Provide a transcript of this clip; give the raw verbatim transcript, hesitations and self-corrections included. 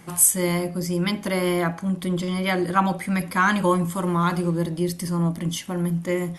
così, mentre appunto ingegneria, il ramo più meccanico o informatico per dirti sono principalmente